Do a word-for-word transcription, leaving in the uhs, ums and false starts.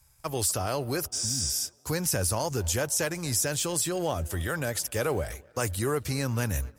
Travel style with Quince. Quince has all the jet-setting essentials you'll want for your next getaway, like European linen,